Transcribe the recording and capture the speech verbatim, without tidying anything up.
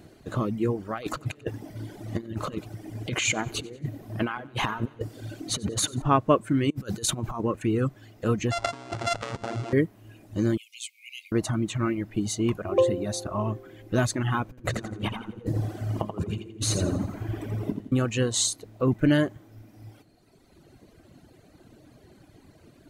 called, you'll right click it and then click extract here, and I already have it, so this would pop up for me, but this won't pop up for you. It'll just right here, and then you just read it every time you turn on your P C, but I'll just hit yes to all. But that's gonna happen because I already have it all of these, so you'll just open it.